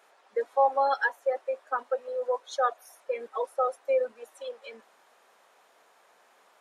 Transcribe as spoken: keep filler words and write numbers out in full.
The former Asiatic Company workshops can also still be seen in.